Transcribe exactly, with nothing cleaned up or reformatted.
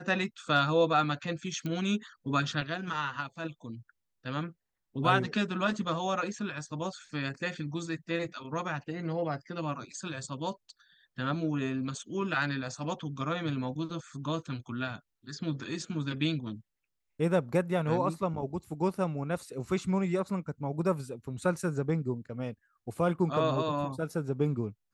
اتقتلت، فهو بقى مكان فيه شموني وبقى شغال مع فالكون. تمام. وبعد ايوه. كده دلوقتي بقى هو رئيس العصابات، في هتلاقي في الجزء الثالث او الرابع هتلاقي ان هو بعد كده بقى رئيس العصابات. تمام. والمسؤول عن العصابات والجرائم اللي موجوده في جاثام كلها. اسمه اسمه ذا بينجوين. ايه ده بجد؟ يعني هو فاهمني؟ اصلا موجود في جوثام ونفس، وفيش موني دي اصلا كانت موجوده في, ز... في مسلسل ذا بينجوين كمان، وفالكون اه كان موجود في اه اه مسلسل ذا بينجوين.